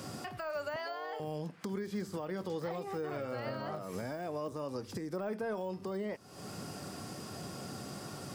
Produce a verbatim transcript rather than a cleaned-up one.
ありがとうございます。本当嬉しいです。ありがとうございます。ありがとうございます。ね、わざわざ来ていただいたよ本当に。